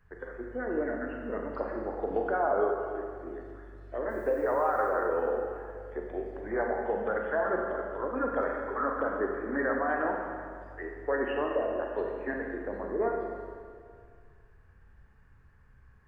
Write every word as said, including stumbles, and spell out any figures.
Y bueno, nosotros nunca fuimos convocados. Este, la verdad que estaría bárbaro que pudiéramos conversar, por lo menos para que conozcan de primera mano eh, cuáles son las, las posiciones que estamos llevando.